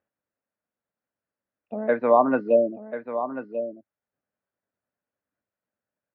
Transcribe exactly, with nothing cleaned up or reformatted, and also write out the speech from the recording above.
طب هي بتبقى عاملة إزاي هنا؟ هي بتبقى عاملة إزاي هنا؟